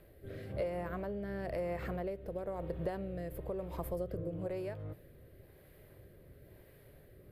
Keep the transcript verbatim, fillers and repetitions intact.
عملنا حملات تبرع بالدم في كل محافظات الجمهورية.